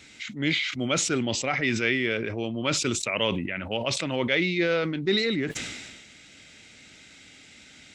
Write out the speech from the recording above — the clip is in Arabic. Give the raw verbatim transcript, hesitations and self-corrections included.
مش ممثل مسرحي، زي هو ممثل استعراضي. يعني هو اصلا هو جاي من بيلي إليوت.